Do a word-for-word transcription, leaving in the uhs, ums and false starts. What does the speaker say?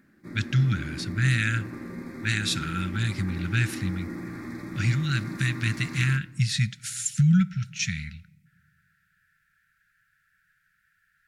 hvad du er. Altså, hvad er, hvad er Sara, hvad er Camilla, hvad er Flemming? Og helt ud af, hvad, hvad det er i sit fulde potentiale.